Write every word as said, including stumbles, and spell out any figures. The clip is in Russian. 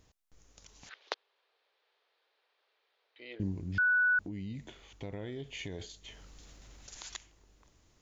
Фильм Джон Уик, вторая часть.